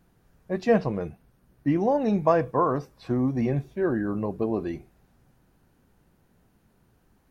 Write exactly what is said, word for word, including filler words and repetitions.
A gentleman, belonging by birth to the inferior nobility.